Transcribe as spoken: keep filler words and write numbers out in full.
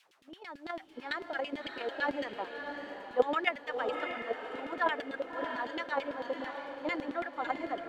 നീ അന്ന് ഞാൻ പറയുന്നത് കേൾക്കാതിരുന്നോ? ലോൺ എടുത്ത പൈസ കൊണ്ട് ചൂതാടുന്നത് ഒരു നല്ല കാര്യമല്ലെന്ന് ഞാൻ നിന്നോട് പറഞ്ഞതല്ലേ?